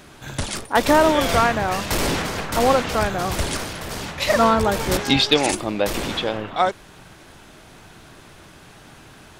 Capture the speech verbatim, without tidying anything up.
I kinda wanna try now. I wanna try now. No, I like this. You still won't come back if you try. I